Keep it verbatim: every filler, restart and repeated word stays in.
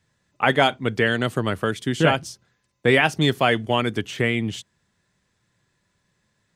I got Moderna for my first two shots. Right. They asked me if I wanted to change